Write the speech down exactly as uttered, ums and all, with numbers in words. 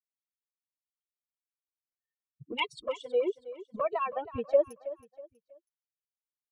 Next question is, what are the features